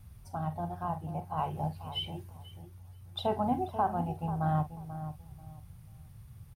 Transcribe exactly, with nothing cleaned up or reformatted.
مردان قبیله فریاد کشید: چگونه میتوانید این مرد